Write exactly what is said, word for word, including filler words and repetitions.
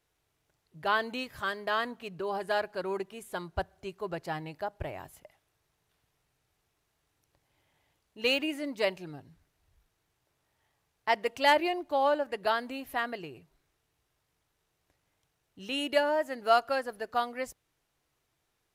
गांधी खानदान की दो हज़ार करोड़ की संपत्ति को बचाने का प्रयास है। Ladies and gentlemen, at the clarion call of the Gandhi family, leaders and workers of the Congress